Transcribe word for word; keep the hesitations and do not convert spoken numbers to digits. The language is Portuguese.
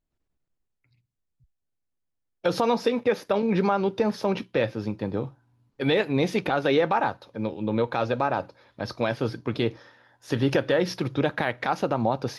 Eu só não sei em questão de manutenção de peças, entendeu? Ne- Nesse caso aí é barato. No, no meu caso é barato. Mas com essas. Porque você vê que até a estrutura, a carcaça da moto, assim,